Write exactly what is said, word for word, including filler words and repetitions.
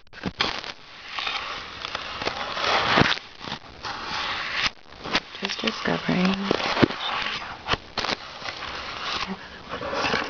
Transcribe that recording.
Just discovering.